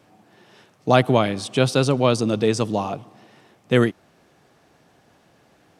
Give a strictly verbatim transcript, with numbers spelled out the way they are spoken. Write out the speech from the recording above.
Likewise, just as it was in the days of Lot, they were